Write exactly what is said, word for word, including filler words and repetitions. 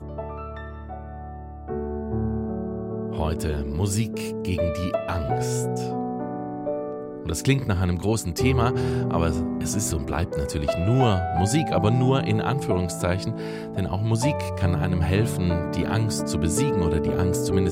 Heute Musik gegen die Angst. Und das klingt nach einem großen Thema, aber es ist und bleibt natürlich nur Musik, aber nur in Anführungszeichen, denn auch Musik kann einem helfen, die Angst zu besiegen oder die Angst zumindest